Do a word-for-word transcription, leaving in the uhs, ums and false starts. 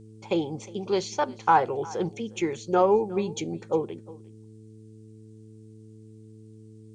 contains English subtitles and features no region coding.